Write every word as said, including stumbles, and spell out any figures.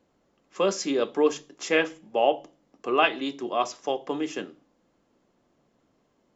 First he approached Chef Bob politely to ask for permission.